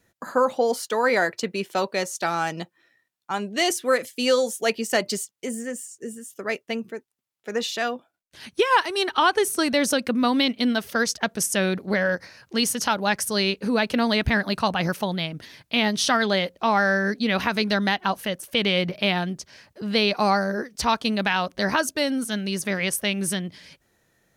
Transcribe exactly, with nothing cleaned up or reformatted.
her whole story arc to be focused on on this, where it feels, like you said, just is this is this the right thing for for this show? Yeah, I mean, honestly, there's like a moment in the first episode where Lisa Todd Wexley, who I can only apparently call by her full name, and Charlotte are, you know, having their Met outfits fitted, and they are talking about their husbands and these various things. And